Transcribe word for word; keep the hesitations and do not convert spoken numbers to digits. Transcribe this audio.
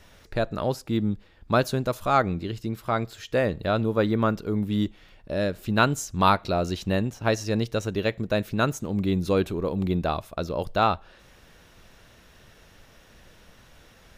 Experten ausgeben, mal zu hinterfragen, die richtigen Fragen zu stellen. Ja, nur weil jemand irgendwie äh, Finanzmakler sich nennt, heißt es ja nicht, dass er direkt mit deinen Finanzen umgehen sollte oder umgehen darf. Also auch da